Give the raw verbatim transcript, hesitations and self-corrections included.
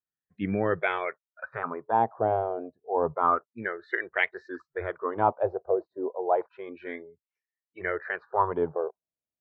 be more about a family background or about, you know, certain practices they had growing up as opposed to a life-changing, you know, transformative or